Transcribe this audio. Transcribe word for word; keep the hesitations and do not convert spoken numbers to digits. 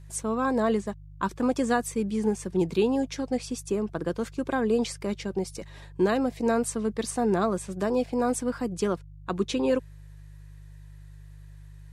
анализа, автоматизации бизнеса, внедрения учетных систем, подготовки управленческой отчетности, найма финансового персонала, создания финансовых отделов, обучения руководителей.